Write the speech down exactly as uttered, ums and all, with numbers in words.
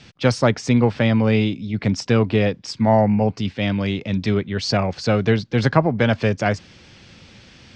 just like single family, you can still get small multifamily and do it yourself. So there's there's a couple benefits I